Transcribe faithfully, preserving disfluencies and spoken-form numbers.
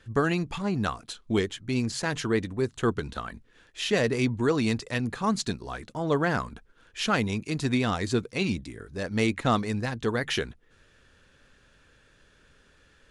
burning pine knots, which, being saturated with turpentine, shed a brilliant and constant light all around, shining into the eyes of any deer that may come in that direction.